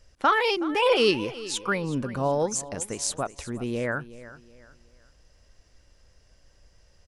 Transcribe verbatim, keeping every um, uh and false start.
"Fine day!" screamed the gulls as they swept through the air.